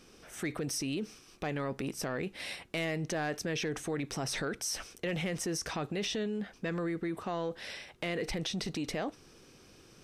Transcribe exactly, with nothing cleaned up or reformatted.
frequency, binaural beat, sorry, and uh, it's measured forty plus hertz. It enhances cognition, memory recall, and attention to detail.